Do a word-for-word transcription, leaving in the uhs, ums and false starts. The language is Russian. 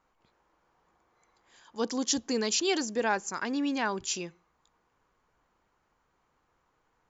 Вот лучше ты начни разбираться а не меня учи